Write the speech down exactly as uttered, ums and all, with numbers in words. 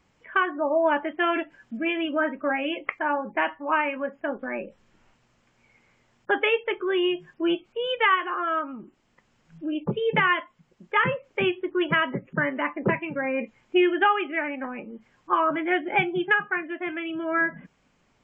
because the whole episode really was great, so that's why it was so great. But basically, we see that, um, we see that Dice basically had this friend back in second grade who was always very annoying. Um, and there's, and he's not friends with him anymore.